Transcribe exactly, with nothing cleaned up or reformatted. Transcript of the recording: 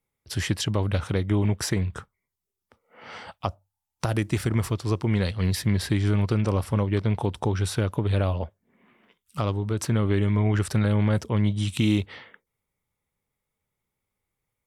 což je třeba v Dach regionu Xing. A tady ty firmy foto zapomínají. Oni si myslí, že zvednou ten telefon a udělají ten kódkou, že se jako vyhrálo. Ale vůbec si neuvědomují, že v ten moment oni díky